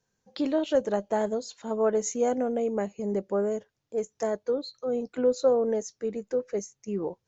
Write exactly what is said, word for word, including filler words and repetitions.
Aquí los retratados favorecían una imagen de poder, estatus o incluso un espíritu festivo.